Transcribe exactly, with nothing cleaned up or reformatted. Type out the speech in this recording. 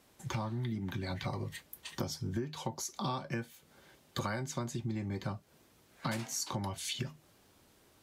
Tagen lieben gelernt habe. Das Viltrox A F dreiundzwanzig Millimeter eins Komma vier.